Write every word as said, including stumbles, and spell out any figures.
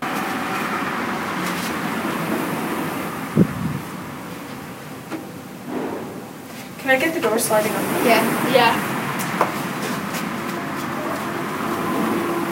Can I get the door sliding open? Yeah. Yeah.